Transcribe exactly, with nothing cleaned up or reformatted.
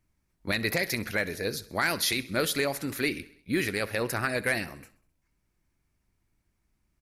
When detecting predators, wild sheep mostly often flee, usually uphill to higher ground.